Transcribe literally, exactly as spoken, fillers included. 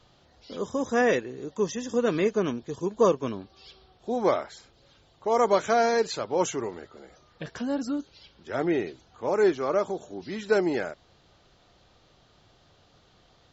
خو خیر، کوشش خودم میکنم که خوب کار کنم. خوب است. کار بخیر شبا شروع میکنه. اقدر زود؟ جمیل، کار اجاره خو خوبیش دمیه.